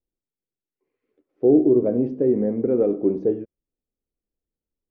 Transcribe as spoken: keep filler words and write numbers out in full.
Fou organista i membre del Consell de Guerra.